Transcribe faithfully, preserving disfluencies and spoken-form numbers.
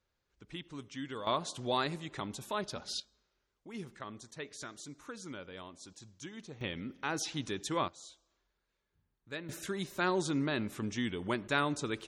The people of Judah asked, "Why have you come to fight us?" "We have come to take Samson prisoner," they answered, "to do to him as he did to us." Then three thousand men from Judah went down to the